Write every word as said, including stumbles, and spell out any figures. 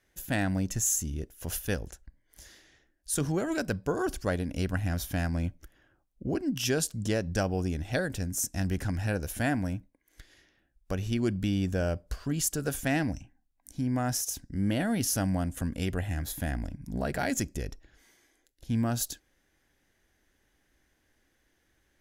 family to see it fulfilled. So whoever got the birthright in Abraham's family wouldn't just get double the inheritance and become head of the family, but he would be the priest of the family. He must marry someone from Abraham's family, like Isaac did. He must